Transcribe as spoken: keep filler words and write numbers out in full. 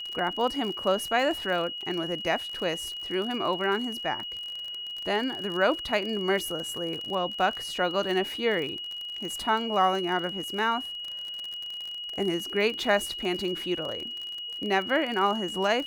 grappled him close by the throat, and with a deft twist, threw him over on his back. Then the rope tightened mercilessly, while Buck struggled in a fury, his tongue lolling out of his mouth, and his great chest panting futilely. Never in all his life